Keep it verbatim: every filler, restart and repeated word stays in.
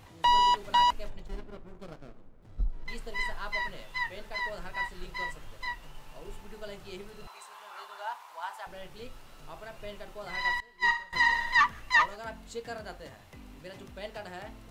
बना करके अपने चेहरे पर अपलोड कर रखा हो। इस तरीके से आप अपने पैन कार्ड को आधार कार्ड से लिंक कर सकते हैं और उस वीडियो का लिंक यही वीडियो डिस्क्रिप्शन में दे दूंगा, वहाँ से आप डायरेक्टली अपना पैन कार्ड को आधार कार्ड से लिंक कर सकते हैं। और अगर आप चेक करना चाहते हैं मेरा जो पैन कार्ड है